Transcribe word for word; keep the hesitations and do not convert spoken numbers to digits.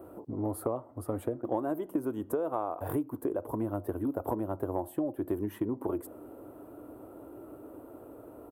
Bonsoir, bonsoir Michel. On invite les auditeurs à réécouter la première interview, ta première intervention. Tu étais venu chez nous pour expliquer.